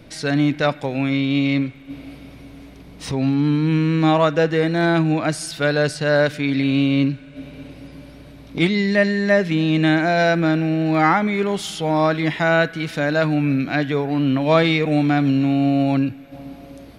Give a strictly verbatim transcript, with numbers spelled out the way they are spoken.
أحسن تقويم ثم رددناه أسفل سافلين إلا الذين آمنوا وعملوا الصالحات فلهم أجر غير ممنون